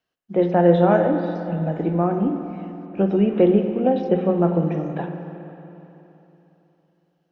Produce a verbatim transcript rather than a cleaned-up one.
Des d'aleshores, el matrimoni produí pel·lícules de forma conjunta.